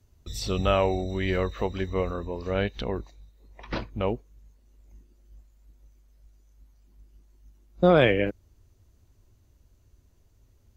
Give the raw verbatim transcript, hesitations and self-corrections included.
So now we are probably vulnerable, right? Or no? Oh, yeah.